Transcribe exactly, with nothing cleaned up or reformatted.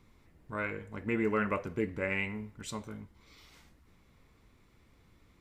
Right, like maybe learn about the Big Bang or something.